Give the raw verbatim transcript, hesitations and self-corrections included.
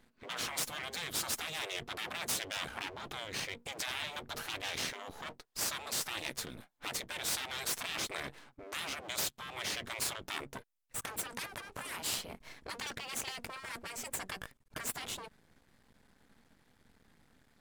Большинство людей в состоянии подобрать себе работающий, идеально подходящий уход самостоятельно. А теперь самое страшное, даже без помощи консультанта. С консультантом проще, но только если к нему относиться как к источнику